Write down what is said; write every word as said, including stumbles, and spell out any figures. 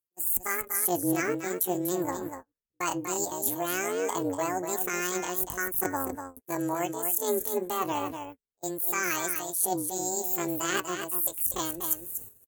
Spots should not intermingle, but be as round and well-defined as possible. The more distinct the better. In size, they should be from that of a sixpence